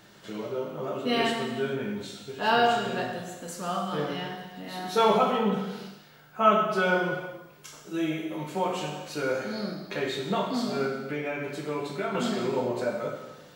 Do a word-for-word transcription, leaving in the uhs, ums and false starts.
So I don't know, that was yeah. Richmond Doonings. Richmond oh, the, the small one, yeah. yeah, yeah. So having had um, the unfortunate uh, mm. case of not mm. uh, being able to go to grammar school mm. or whatever,